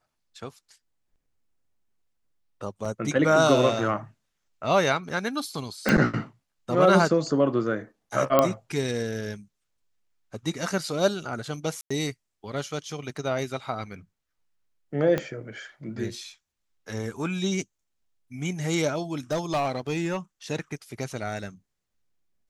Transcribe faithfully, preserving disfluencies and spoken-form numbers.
شفت؟ طب انت هديك ليك في الجغرافيا بقى. بقى. اه يا عم، يعني نص نص. طب اه، انا نص هد... نص برضه زي. هديك اه. آه، هديك اخر سؤال علشان بس ايه، ورايا شويه شغل كده عايز الحق اعمله. ماشي يا باشا دي. ماشي. آه، قول لي، مين هي اول دوله عربيه شاركت في كاس العالم؟